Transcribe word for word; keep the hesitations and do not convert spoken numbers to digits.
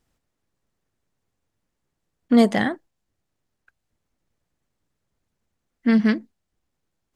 Neden? Hı hı.